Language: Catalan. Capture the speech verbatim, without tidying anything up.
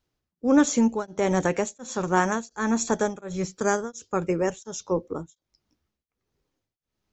Una cinquantena d'aquestes sardanes han estat enregistrades per diverses cobles.